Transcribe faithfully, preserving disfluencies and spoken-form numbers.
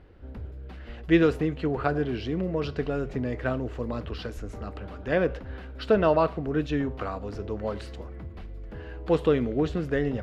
Video snimke u H D režimu možete gledati na ekranu u formatu šesnaest naprema devet, što je na ovakvom uređaju pravo zadovoljstvo. Postoji mogućnost deljenja